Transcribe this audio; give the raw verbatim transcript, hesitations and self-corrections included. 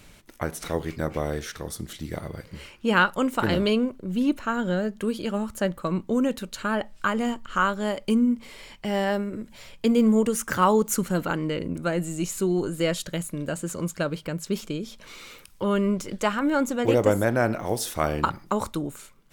als Trauredner bei Strauß und Flieger arbeiten. Ja, und vor genau. allen Dingen, wie Paare durch ihre Hochzeit kommen, ohne total alle Haare in, ähm, in den Modus Grau zu verwandeln, weil sie sich so sehr stressen. Das ist uns, glaube ich, ganz wichtig. Und da haben wir uns überlegt... Oder bei Männern ausfallen. Auch doof.